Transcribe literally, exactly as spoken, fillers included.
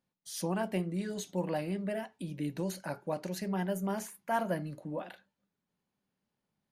Son atendidos por la hembra y de dos a cuatro semanas más tarda en incubar.